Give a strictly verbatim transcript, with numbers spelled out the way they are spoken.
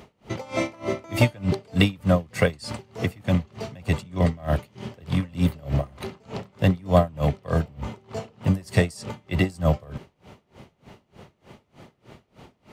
If you can leave no trace, if you can make it your mark, that you leave no mark, then you are no burden. In this case, it is no burden.